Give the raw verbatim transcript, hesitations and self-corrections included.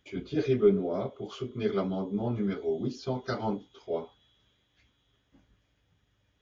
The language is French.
Monsieur Thierry Benoit, pour soutenir l'amendement numéro huit cent quarante-trois.